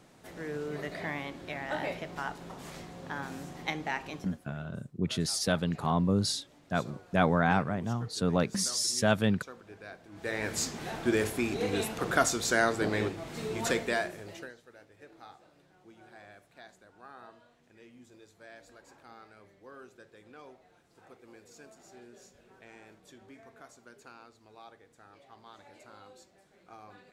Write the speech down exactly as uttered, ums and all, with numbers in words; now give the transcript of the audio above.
through the current era okay. of hip hop um, and back into the uh, which is seven combos that that we're at right now. So like seven interpreted that through dance, through their feet and just percussive sounds they made. You take that and transfer that to hip hop, where you have cats that rhyme and they're using this vast lexicon of words that they know to put them in sentences and to be percussive at times, melodic at times, harmonic at times. Um,